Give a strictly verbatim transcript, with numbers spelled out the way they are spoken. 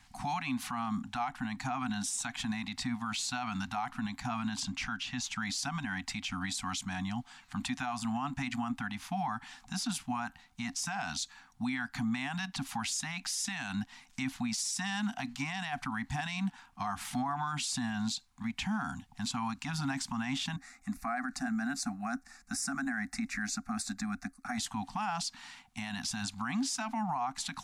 quoting from Doctrine and Covenants, section eighty-two, verse seven, the Doctrine and Covenants and Church History Seminary Teacher Resource Manual from two thousand one, page one thirty-four. This is what it says. We are commanded to forsake sin. If we sin again after repenting, our former sins return. And so it gives an explanation in five or ten minutes of what the seminary teacher is supposed to do with the high school class. And it says, bring several rocks to